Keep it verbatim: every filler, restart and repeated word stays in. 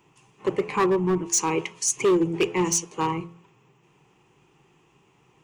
but the carbon monoxide was stealing the air supply.